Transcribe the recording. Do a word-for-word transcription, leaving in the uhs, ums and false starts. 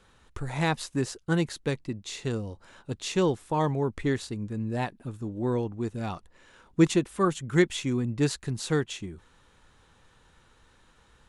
Perhaps this unexpected chill, a chill far more piercing than that of the world without, which at first grips you and disconcerts you,